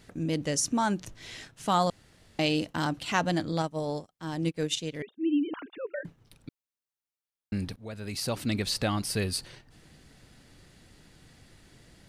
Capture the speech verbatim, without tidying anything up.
mid this month, followed by a um, cabinet-level uh, negotiators meeting in October. And whether the softening of stances